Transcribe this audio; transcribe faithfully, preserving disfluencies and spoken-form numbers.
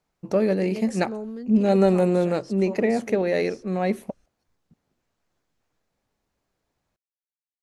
Todo yo le dije, Next no, moment you no, no, no, no, no, apologized ni for his creas que voy a ir, rudeness. no hay